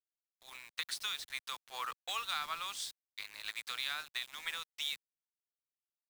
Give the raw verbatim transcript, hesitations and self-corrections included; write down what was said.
Un texto escrito por Olga Ábalos en el editorial del número diez.